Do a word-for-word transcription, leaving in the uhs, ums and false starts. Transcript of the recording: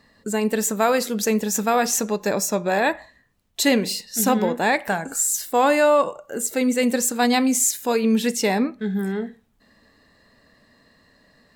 zainteresowałeś lub zainteresowałaś sobą tę osobę czymś, sobą, mhm, tak? Tak. Swoją, swoimi zainteresowaniami, swoim życiem. Mhm.